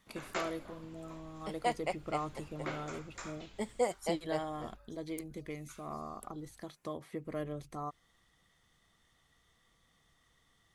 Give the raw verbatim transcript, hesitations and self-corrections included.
che fare con le cose più pratiche magari, perché sì, la, la gente pensa alle scartoffie, però in realtà